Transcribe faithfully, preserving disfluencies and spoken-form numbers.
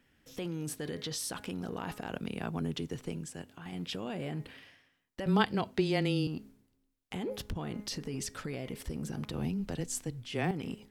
things that are just sucking the life out of me. I want to do the things that I enjoy, and there might not be any end point to these creative things I'm doing, but it's the journey